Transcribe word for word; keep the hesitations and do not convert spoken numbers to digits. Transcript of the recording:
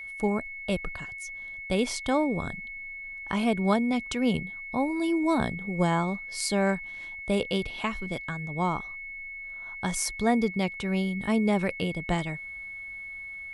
four apricots. They stole one. I had one nectarine, only one. Well, sir, they ate half of it on the wall. A splendid nectarine. I never ate a better.